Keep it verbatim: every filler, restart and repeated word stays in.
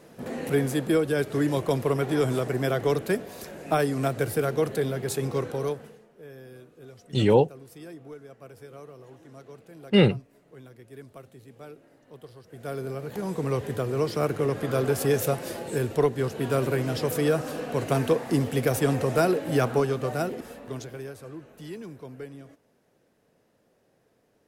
En principio ya estuvimos comprometidos en la primera corte, hay una tercera corte en la que se incorporó eh, el Hospital Io? de Santa Lucía y vuelve a aparecer ahora la última corte en la que, mm. van, o en la que quieren participar otros hospitales de la región, como el Hospital de los Arcos, el Hospital de Cieza, el propio Hospital Reina Sofía. Por tanto, implicación total y apoyo total. La Consejería de Salud tiene un convenio